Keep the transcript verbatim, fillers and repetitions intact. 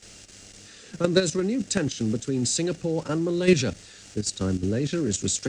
And there's renewed tension between Singapore and Malaysia. This time Malaysia is restricting